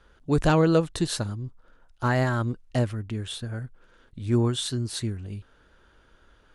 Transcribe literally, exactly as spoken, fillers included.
With our love to Sam, I am ever, dear sir, yours sincerely,